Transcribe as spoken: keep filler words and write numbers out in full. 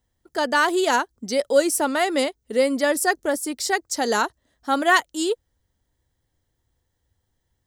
कदाहिया, जे ओहि समयमे रेंजर्सक प्रशिक्षक छलाह, हमरा ई